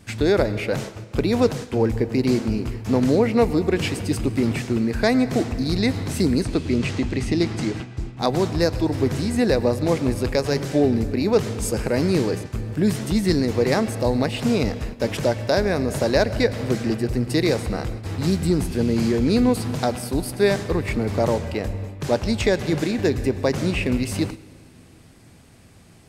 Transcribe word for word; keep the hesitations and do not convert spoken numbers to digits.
что и раньше. Привод только передний, но можно выбрать шестиступенчатую механику или семиступенчатый преселектив. А вот для турбодизеля возможность заказать полный привод сохранилась. Плюс дизельный вариант стал мощнее, так что Octavia на солярке выглядит интересно. Единственный ее минус – отсутствие ручной коробки. В отличие от гибрида, где под днищем висит